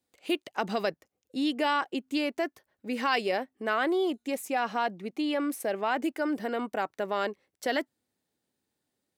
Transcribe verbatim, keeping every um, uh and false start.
Hit अभवत्। ईगा इत्येतत् विहाय नानी इत्यस्याः द्वितीयं सर्वाधिकं धनं प्राप्तवान् चलच्चित्रम्।